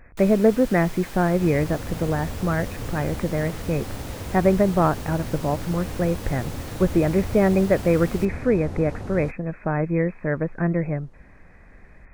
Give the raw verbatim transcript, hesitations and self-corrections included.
They had lived with Massey five years up to the last March prior to their escape, having been bought out of the Baltimore slave pen, with the understanding that they were to be free at the expiration of five years' service under him.